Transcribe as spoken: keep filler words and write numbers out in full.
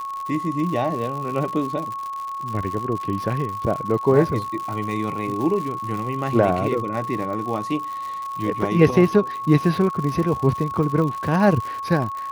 Sí, sí, sí, ya, ya no, no se puede usar. Marica, pero qué visaje. O sea, loco eso. Es, a mí me dio re duro. Yo, yo no me imaginé claro. que le fueran a tirar algo así. Yo, yo ahí y, es todo... eso, y es eso lo que dice los juegos tienen que volver a buscar. O sea,